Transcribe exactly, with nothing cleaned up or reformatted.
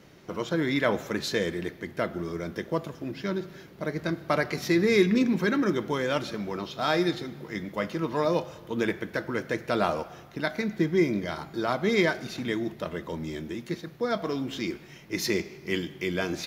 Rosario ir a ofrecer el espectáculo durante cuatro funciones para que, para que se dé el mismo fenómeno que puede darse en Buenos Aires, en, en cualquier otro lado donde el espectáculo está instalado. Que la gente venga, la vea y si le gusta recomiende. Y que se pueda producir ese, el, el ansiedad.